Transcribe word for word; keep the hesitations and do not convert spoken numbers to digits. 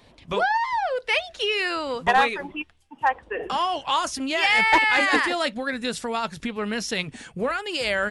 But, Woo! Thank you. And I'm from Houston, Texas. Oh, awesome. Yeah. yeah. I, I feel like we're going to do this for a while because people are missing. We're on the air.